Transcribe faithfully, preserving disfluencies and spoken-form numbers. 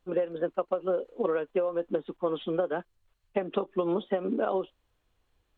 camilerimizin kapalı olarak devam etmesi konusunda da hem toplumumuz hem